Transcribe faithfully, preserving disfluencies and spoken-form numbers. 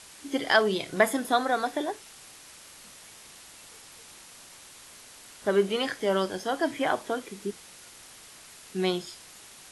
كتير قوي يعني. باسم سمرة مثلا. طب اديني اختيارات، اصل هو كان فيه ابطال كتير. ماشي